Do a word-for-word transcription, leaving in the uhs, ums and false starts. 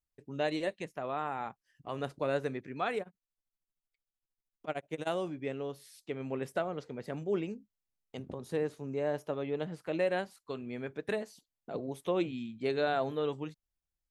secundaria que estaba a, a unas cuadras de mi primaria. Para qué lado vivían los que me molestaban, los que me hacían bullying. Entonces, un día estaba yo en las escaleras con mi M P tres, a gusto, y llega uno de los bullies